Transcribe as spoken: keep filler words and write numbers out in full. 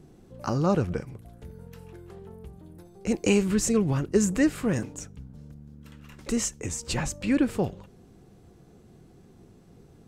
A lot of them. And every single one is different. This is just beautiful.